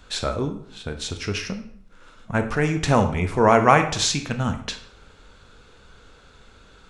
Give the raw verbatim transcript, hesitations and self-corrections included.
So, said Sir Tristram, I pray you tell me, for I ride to seek a knight.